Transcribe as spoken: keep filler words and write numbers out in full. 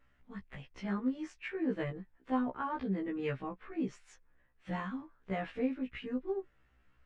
What they tell me is true, then. Thou art an enemy of our priests, thou, their favorite pupil?"